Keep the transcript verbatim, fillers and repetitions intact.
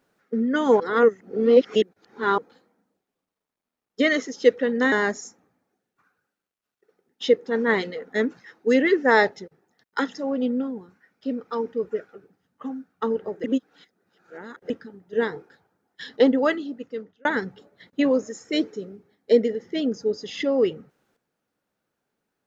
No, I'll make it up. Genesis chapter nine, chapter nine. Um, we read that after when Noah came out of the come out of the become drunk, and when he became drunk, he was sitting, and the things was showing.